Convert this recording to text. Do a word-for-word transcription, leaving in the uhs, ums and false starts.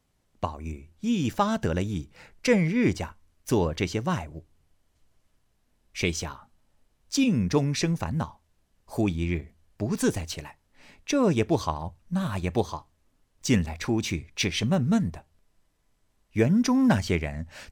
宝玉一发得了意，趁日家做这些外务。谁想境中生烦恼，忽一日不自在起来，这也不好，那也不好，进来出去只是闷闷的。园中那些人